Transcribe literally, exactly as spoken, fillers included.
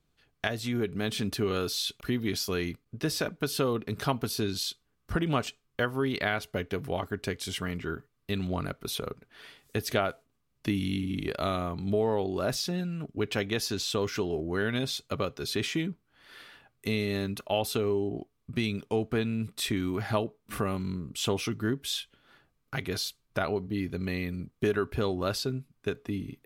As you had mentioned to us previously, this episode encompasses pretty much every aspect of Walker, Texas Ranger in one episode. It's got the uh, moral lesson, which I guess is social awareness about this issue, and also being open to help from social groups. I guess that would be the main bitter pill lesson that the